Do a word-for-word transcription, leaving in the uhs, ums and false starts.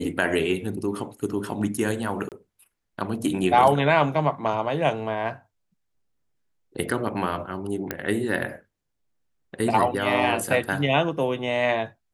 Thì Bà Rịa nên tụi tôi không tụi tôi không đi chơi với nhau được. Ông nói chuyện nhiều Đâu hơn. nghe nói ông có mập mờ mấy lần mà. Thì có mập mờ không, nhưng mà ý là ý là Đâu do nha, sao theo trí ta. nhớ của tôi nha.